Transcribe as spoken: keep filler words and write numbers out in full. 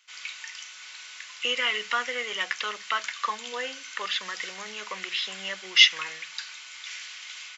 Era el padre del actor Pat Conway por su matrimonio con Virginia Bushman.